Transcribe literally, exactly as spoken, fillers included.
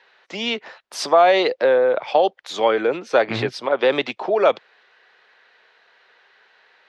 Die zwei äh, Hauptsäulen, sage ich Mhm. jetzt mal, wäre mir die Cola